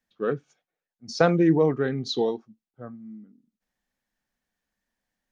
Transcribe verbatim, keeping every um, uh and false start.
growth, and sandy, well-drained soil for permanent.